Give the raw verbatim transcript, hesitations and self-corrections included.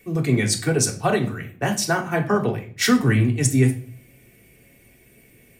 looking as good as a putting green. That's not hyperbole. TruGreen is the